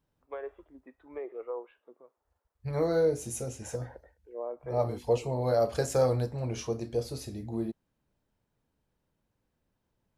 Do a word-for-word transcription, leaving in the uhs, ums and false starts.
Maléfique, il était tout maigre, genre, ou je sais pas quoi. Ouais, c'est ça, c'est ça. Je me rappelle. Ah, mais franchement, ouais. Après ça, honnêtement, le choix des persos, c'est les goûts et les...